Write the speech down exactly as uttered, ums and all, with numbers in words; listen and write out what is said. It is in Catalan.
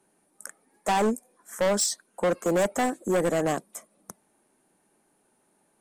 Tall, fos, cortineta i agranat.